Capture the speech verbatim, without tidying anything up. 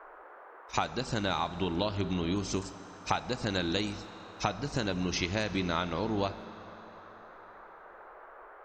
حدثنا عبد الله بن يوسف حدثنا الليث حدثنا ابن شهاب عن عروة